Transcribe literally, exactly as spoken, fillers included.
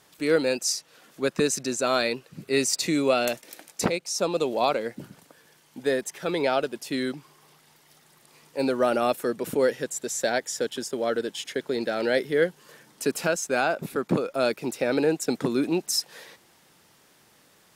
experiments with this design is to uh, take some of the water that's coming out of the tube in the runoff or before it hits the sac, such as the water that's trickling down right here, to test that for uh, contaminants and pollutants.